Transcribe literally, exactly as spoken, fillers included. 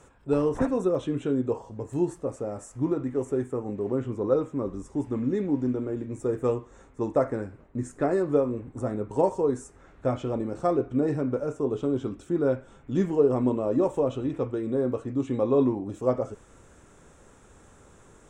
Der Sefer der Raschim schon jedoch bewusst, dass er Sgula dicker Sefer und der Menschen soll helfen, als es dem Limud in dem heiligen Sefer soll Tage niskayem werden, seine Brochois, כאשר אני מחל לפניהם בעשר לשון של תפילה, לברוי המון היופי אשר איתה בעיניהם בחידושים הללו, בפרט אחר.